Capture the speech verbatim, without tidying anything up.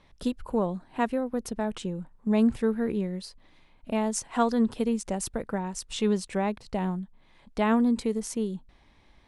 "Keep cool, have your wits about you," rang through her ears, as, held in Kitty's desperate grasp, she was dragged down, down into the sea.